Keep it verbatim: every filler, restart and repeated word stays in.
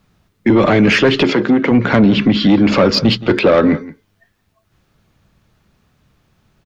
Über eine schlechte Vergütung kann ich mich jedenfalls nicht beklagen.